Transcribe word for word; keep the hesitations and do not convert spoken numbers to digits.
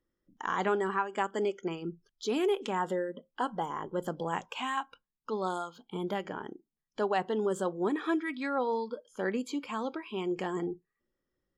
I don't know how he got the nickname. Janet gathered a bag with a black cap, glove, and a gun. The weapon was a one hundred year old thirty-two caliber handgun.